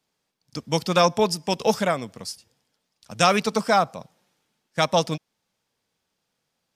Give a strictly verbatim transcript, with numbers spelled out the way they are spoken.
Boh to dal pod, pod ochranu proste. A Dávid toto chápal. Chápal to